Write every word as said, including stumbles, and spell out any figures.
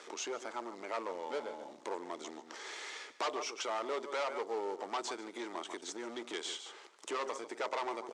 απουσία θα είχαμε μεγάλο Βέβαια. προβληματισμό. Πάντως, ξαναλέω ότι πέρα από το κομμάτι της εθνικής μας και τις δύο νίκες και όλα τα θετικά πράγματα που